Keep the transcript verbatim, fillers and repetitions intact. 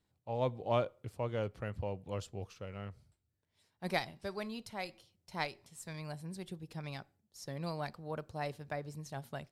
Oh, I, I, if I go to Premp, I'll just walk straight home. Okay, but when you take Tate to swimming lessons, which will be coming up soon, or like water play for babies and stuff, like